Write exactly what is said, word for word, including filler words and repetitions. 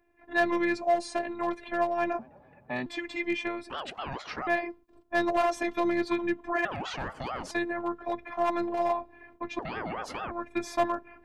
That movie is all set in North Carolina, and two T V shows in Bay. And the last thing filming is a new brand new network called Common Law, which will be work this summer.